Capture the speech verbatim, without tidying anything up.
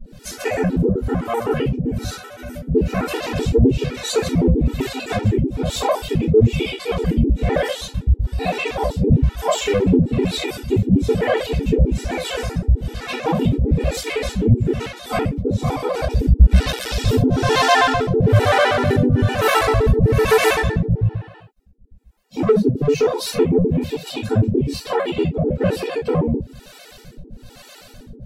Official statement that he started by President Donald